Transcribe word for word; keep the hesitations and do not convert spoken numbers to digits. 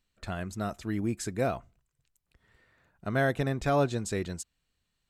times not three weeks ago. American intelligence agencies